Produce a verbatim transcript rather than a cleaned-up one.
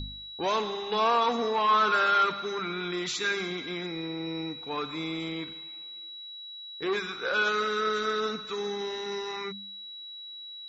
والله على كل شيء قدير إذ أنتم